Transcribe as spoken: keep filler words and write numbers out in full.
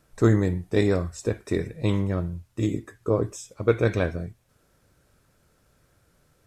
Twymyn, Deio, Steptir, Eingion, Dug, Goets, Aberdagleddau.